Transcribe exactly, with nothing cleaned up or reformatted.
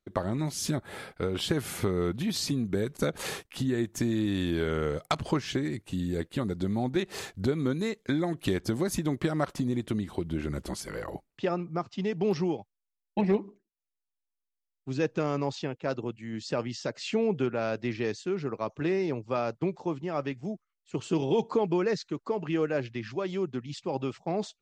par un ancien euh, chef euh, du Sinbet qui a été euh, approché, qui, à qui on a demandé de mener l'enquête. Voici donc Pierre Martinet, il est au micro de Jonathan Serrero. Pierre Martinet, bonjour. Bonjour. Vous êtes un ancien cadre du service action de la D G S E, je le rappelais, et on va donc revenir avec vous sur ce rocambolesque cambriolage des joyaux de l'histoire de France